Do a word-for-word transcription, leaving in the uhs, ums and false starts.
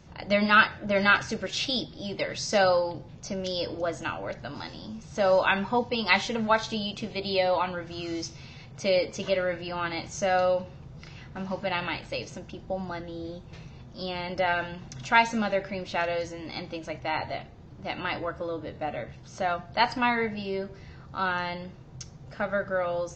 they're not they're not super cheap either. So to me, it was not worth the money. So I'm hoping, I should have watched a YouTube video on reviews to to get a review on it. So I'm hoping I might save some people money and um, try some other cream shadows and, and things like that that that might work a little bit better. So that's my review on CoverGirl's